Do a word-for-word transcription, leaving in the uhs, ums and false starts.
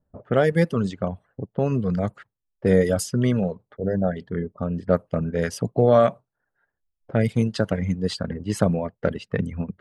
プライベートの時間ほとんどなくて、休みも取れないという感じだったんで、そこは大変っちゃ大変でしたね。時差もあったりして、日本と。